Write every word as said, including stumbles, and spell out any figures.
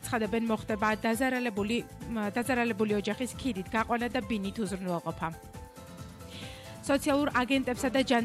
ცხადებენ მოხდება დაზარალებული დაზარალებული ოჯახის ქიდით გაყვანა და ბინით უზრუნველყოფა. სოციალურ აგენტებსა და